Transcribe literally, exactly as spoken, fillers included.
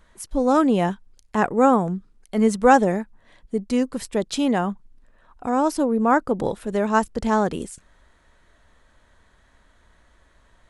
Polonia at Rome and his brother, the Duke of Strachino, are also remarkable for their hospitalities.